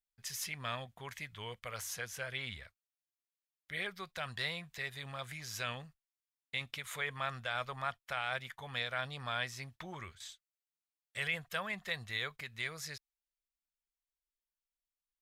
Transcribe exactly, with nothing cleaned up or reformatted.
de Simão, o curtidor, para Cesareia. Pedro também teve uma visão em que foi mandado matar e comer animais impuros. Ele então entendeu que Deus